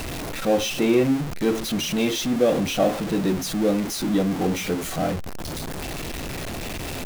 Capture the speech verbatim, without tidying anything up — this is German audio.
Vorstehen, griff zum Schneeschieber und schaufelte den Zugang zu ihrem Grundstück frei.